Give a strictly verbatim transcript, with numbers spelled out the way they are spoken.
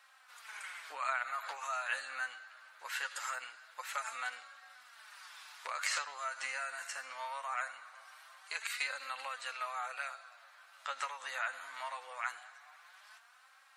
وأعمقها علما وفقها وفهما وأكثرها ديانة وورعا، يكفي أن الله جل وعلا قد رضي عنهم ورضوا عنه.